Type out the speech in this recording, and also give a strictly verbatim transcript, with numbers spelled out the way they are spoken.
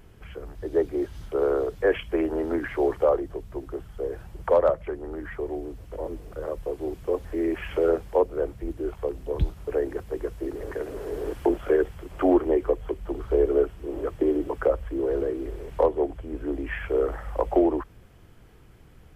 Egy egész estényi műsort állítottunk össze, karácsonyi műsorunkban, tehát azóta, és adventi időszakban rengeteget énekelünk. Koncert turnékat szoktunk szervezni a téli vakáció elején, azon kívül is a kórus